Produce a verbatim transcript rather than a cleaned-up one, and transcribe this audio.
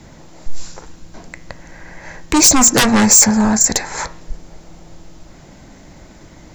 песня сдавайся, лазарев.